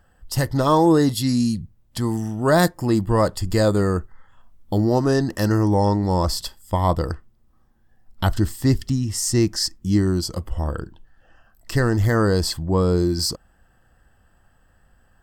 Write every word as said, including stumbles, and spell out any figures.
technology directly brought together a woman and her long-lost father after fifty-six years apart. Karen Harris was